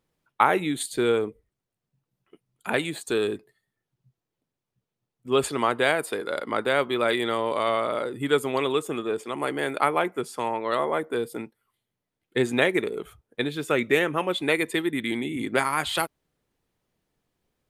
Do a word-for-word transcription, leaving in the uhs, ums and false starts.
I used to I used to listen to my dad say that. My dad would be like, you know, uh, he doesn't want to listen to this. And I'm like, man, I like this song or I like this. And it's negative. And it's just like, damn, how much negativity do you need? Nah, I shot